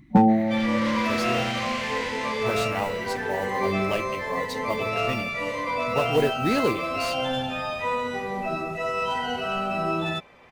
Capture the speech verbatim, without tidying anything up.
because of the personalities involved are like lightning rods of public opinion. But what it really is